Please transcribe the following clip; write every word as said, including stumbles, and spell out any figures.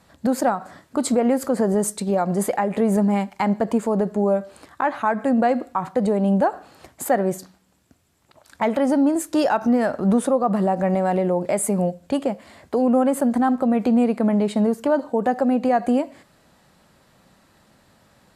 दूसरा, कुछ वैल्यूज़ को सजेस्ट किया, जैसे अल्ट्रुइज्म है, empathy for the poor are hard to imbibe after joining the service. Altruism means कि अपने दूसरों का भला करने वाले लोग ऐसे हों, ठीक है। तो उन्होंने संथनाम कमेटी ने रिकमेंडेशन दी। उसके बाद होटा कमेटी आती है।